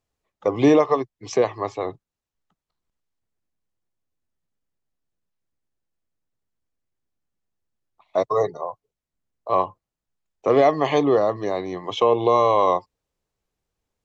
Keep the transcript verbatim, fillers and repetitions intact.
طب ليه لقب التمساح مثلا؟ حيوان، اه. اه. طب يا عم حلو يا عم، يعني ما شاء الله.